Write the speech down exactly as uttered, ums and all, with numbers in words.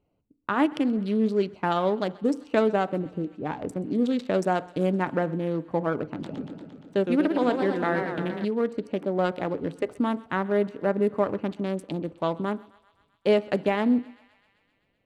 I can usually tell, like, this shows up in the K P Is and usually shows up in that revenue cohort retention. So if you were to pull up your chart and if you were to take a look at what your six month average revenue cohort retention is and your twelve month, if again